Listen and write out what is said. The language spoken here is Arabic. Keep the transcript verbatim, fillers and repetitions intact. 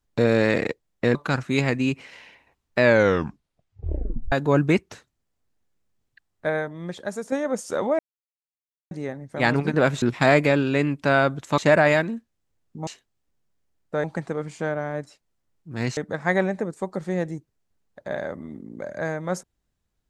آه، فكر فيها دي. آه، جوه البيت. آه مش اساسيه بس وارد، يعني فاهم يعني ممكن قصدي. تبقى في الحاجة اللي انت بتفكر شارع يعني. م- طيب ممكن تبقى في الشارع عادي. ماشي. طيب الحاجه اللي انت بتفكر فيها دي آم، آه مثلا